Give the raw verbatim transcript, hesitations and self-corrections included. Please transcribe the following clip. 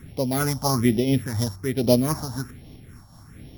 tomaram providência a respeito das nossas